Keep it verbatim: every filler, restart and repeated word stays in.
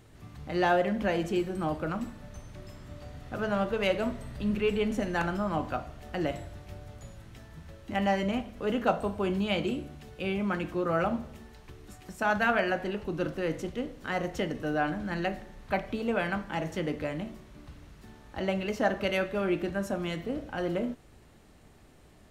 എല്ലാവരും ട്രൈ ചെയ്ത് നോക്കണം. അപ്പോൾ നമുക്ക് വേഗം ഇൻഗ്രീഡിയൻസ് എന്താണെന്ന് നോക്കാം അല്ലേ. ഞാനതിന് ഒരു കപ്പ് പൊന്നി അരി ഏഴ് മണിക്കൂറോളം സാദാ വെള്ളത്തിൽ കുതിർത്ത് വെച്ചിട്ട് അരച്ചെടുത്തതാണ്. നല്ല കട്ടിയിൽ വേണം അരച്ചെടുക്കാൻ, അല്ലെങ്കിൽ ശർക്കരയൊക്കെ ഒഴിക്കുന്ന സമയത്ത് അതിൽ